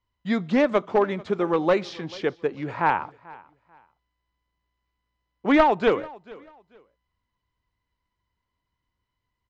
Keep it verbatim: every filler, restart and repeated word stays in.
You give according to the relationship that you have. We all do it.